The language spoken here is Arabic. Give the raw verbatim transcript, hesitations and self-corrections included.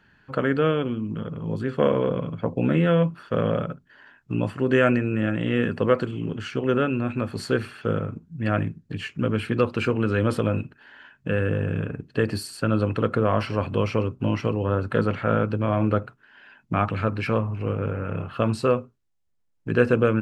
عليه ده الوظيفة حكومية، فالمفروض يعني إن يعني إيه طبيعة الشغل ده، إن إحنا في الصيف آه، يعني مش- ما بقاش فيه ضغط شغل زي مثلا آه، بداية السنة زي ما قلت لك كده عشرة حداشر اتناشر وهكذا لحد ما عندك معاك لحد شهر آه، خمسة. بداية بقى من